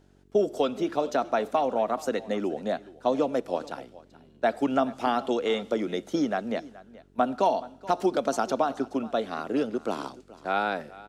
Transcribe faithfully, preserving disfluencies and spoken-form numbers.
ผู้คนที่เขาจะไปเฝ้ารอรับเสด็จในหลวงเนี่ยเขาย่อมไม่พอใจแต่คุณนำพาตัวเองไปอยู่ในที่นั้นเนี่ยมันก็ถ้าพูดกับภาษาชาวบ้านคือคุณไปหาเรื่องหรือเปล่าใช่